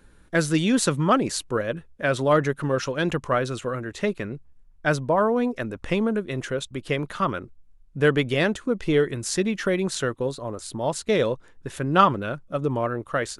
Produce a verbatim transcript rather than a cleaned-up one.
As the use of money spread, as larger commercial enterprises were undertaken, as borrowing and the payment of interest became common, there began to appear in city trading circles on a small scale the phenomena of the modern crisis.